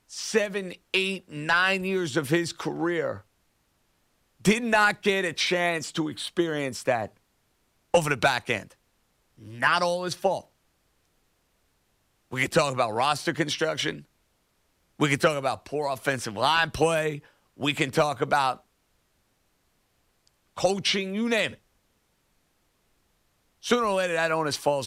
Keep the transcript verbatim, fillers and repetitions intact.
seven, eight, nine years of his career did not get a chance to experience that over the back end. Not all his fault. We could talk about roster construction. We could talk about poor offensive line play. We can talk about coaching, you name it. Sooner or later, that onus falls